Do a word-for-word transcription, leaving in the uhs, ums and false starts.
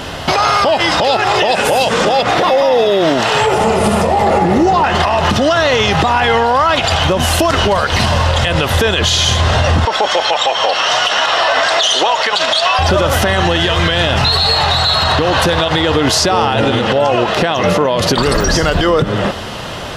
Oh, oh, oh, oh, oh. What a play by Wright. The footwork and the finish. Welcome to the family, young man. Goaltend on the other side, and the ball will count for Austin Rivers. Can I do it?